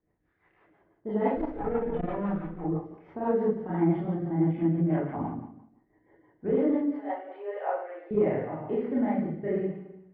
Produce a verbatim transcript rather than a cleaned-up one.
The latest Arizona report exposes financial mismanagement in dairy farms. Residents have endured over a year of estimated billing